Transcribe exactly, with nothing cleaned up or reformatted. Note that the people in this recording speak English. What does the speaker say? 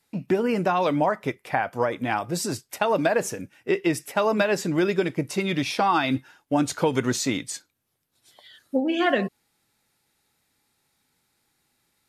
billion dollar market cap right now. This is telemedicine. Is telemedicine really going to continue to shine once COVID recedes? Well, we had a